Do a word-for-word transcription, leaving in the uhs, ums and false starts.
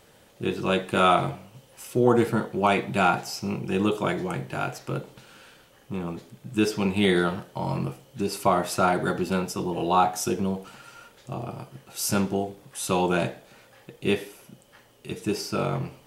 There's like uh, four different white dots. And they look like white dots, but you know, this one here on the, this far side represents a little lock signal uh, symbol, so that if if this um,